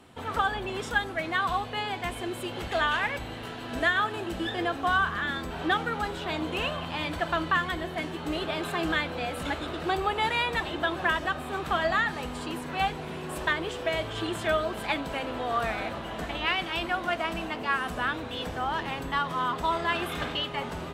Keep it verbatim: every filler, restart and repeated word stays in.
Sa Polynesian, we're now open at S M City Clark. Now, nandito na po ang number one trending and Kapampangan Authentic Made and Ensaymades. Matitikman mo na rin ang ibang products ng Cola like cheese bread, Spanish bread, cheese rolls, and many more. Ayan, I know madaming nag-aabang dito and now uh, Hola is located